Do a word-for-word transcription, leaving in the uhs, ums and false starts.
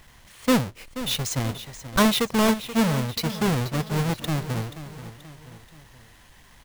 Think, she said, I should like Henry to hear what you have told me.